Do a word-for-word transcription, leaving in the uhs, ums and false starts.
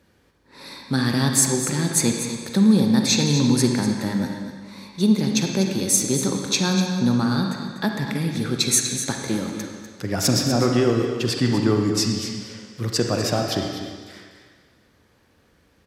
Má rád svou práci, k tomu je nadšeným muzikantem. Jindra Čapek je světoobčan, nomád a také jihočeský patriot. Tak já jsem se narodil v Českých Budějovicích v roce padesát tři.